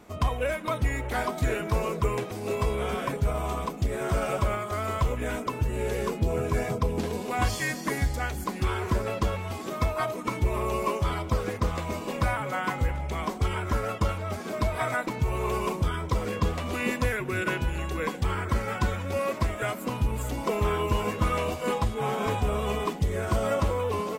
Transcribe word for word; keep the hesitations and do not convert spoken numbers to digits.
Ego di kanche mondo ku. I don't care. Obiangu ye molemo. Wa kipi tansi. Abudumo. Dala remo. Alago. Wine were miwe. Obi ya fufu. I don't care.